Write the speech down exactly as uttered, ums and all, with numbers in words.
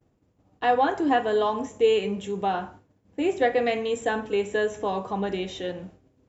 I want to have a long stay in Juba please recommend me some places for accommodation